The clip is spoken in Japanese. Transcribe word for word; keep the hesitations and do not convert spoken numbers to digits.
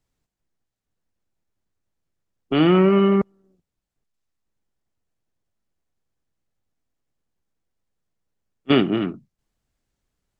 うーん。うんうん。